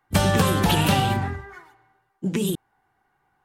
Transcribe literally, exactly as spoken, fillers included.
B game. B.